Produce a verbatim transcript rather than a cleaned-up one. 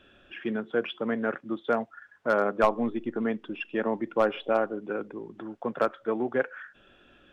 financeiros também na redução uh, de alguns equipamentos que eram habituais estar de, do, do contrato de aluguer.